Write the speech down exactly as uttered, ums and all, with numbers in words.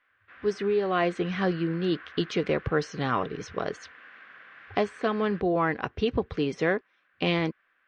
was realizing how unique each of their personalities was. As someone born a people pleaser and